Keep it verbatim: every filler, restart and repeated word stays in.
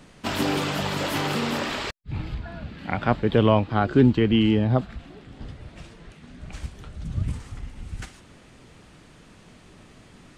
อ่ะครับเดี๋ยวจะลองพาขึ้นเจดีย์นะครับ